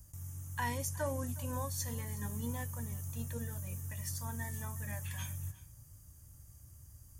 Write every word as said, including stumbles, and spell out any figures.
A esto último se le denomina con el título de persona no grata.